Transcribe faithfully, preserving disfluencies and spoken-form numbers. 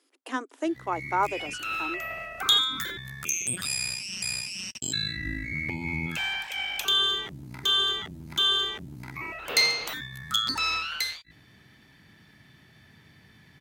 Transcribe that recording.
Can't think why Father doesn't come.